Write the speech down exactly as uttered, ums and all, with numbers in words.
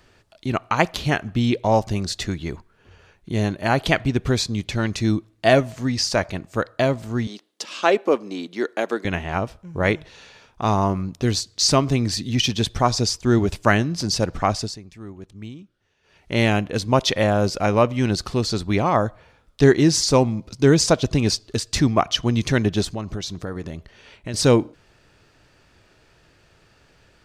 you know, I can't be all things to you. And I can't be the person you turn to every second for every type of need you're ever going to have, mm-hmm. right? Um, there's some things you should just process through with friends instead of processing through with me. And as much as I love you and as close as we are, there is so there is such a thing as, as too much when you turn to just one person for everything. And so